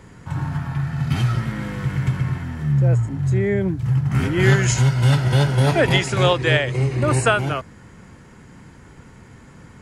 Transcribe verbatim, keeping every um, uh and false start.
Testing tune. Years. A decent little day. No sun though.